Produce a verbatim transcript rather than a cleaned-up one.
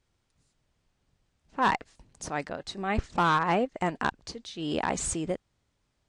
five. So I go to my five and up to G. I see that